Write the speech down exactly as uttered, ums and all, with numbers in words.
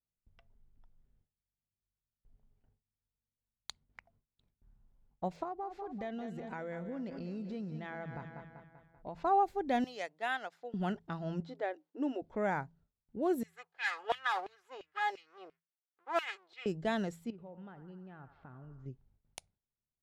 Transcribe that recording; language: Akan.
Ofawafo da no ze awerɛho na enyigye nyinara ba. Ofawafo da no yɛ Ghana fo hɔn ahomgyeda no mu koro a wozizi kan hɔn a wozi Ghana nim. Bra gye Ghana si hɔ ma nyenya afaawde.